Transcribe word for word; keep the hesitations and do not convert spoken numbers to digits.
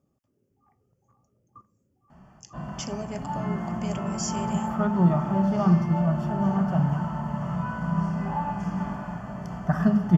Человек-паук, первая серия. 开度有希望之后，希望他怎样？他很对。